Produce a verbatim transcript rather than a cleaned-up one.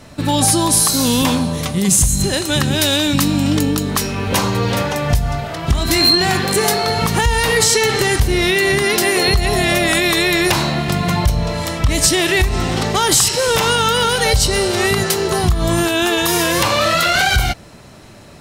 Bozulsun istemem. Hafiflettim her şiddetini, geçerim aşkın içinden.